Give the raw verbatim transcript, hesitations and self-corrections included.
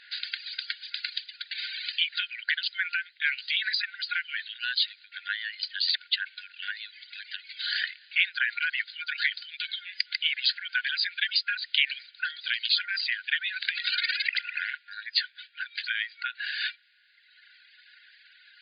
Y todo lo que nos cuentan lo tienes en nuestra web. Vaya, estás escuchando Radio cuatro G. Entra en radio cuatro g punto com y disfruta de las entrevistas que ninguna otra emisora se atreve a hacer. Ha hecho una entrevista.